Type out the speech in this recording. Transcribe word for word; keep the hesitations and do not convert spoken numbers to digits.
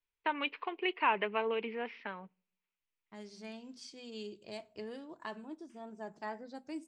Tá muito complicada a valorização. A gente, é, eu, há muitos anos atrás, eu já pensei